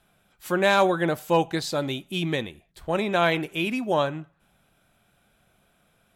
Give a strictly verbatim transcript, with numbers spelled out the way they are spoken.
For now, we're going to focus on the E-mini twenty-nine eighty-one